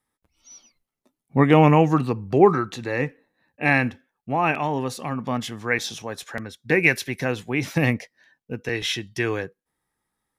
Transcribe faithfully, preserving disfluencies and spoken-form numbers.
We're going over the border today and why all of us aren't a bunch of racist white supremacist bigots because we think that they should do it.